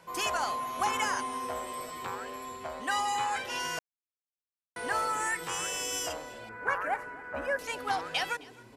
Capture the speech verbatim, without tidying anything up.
Tebow, wait up! Norky! Norky! Rickert, do you think we'll ever...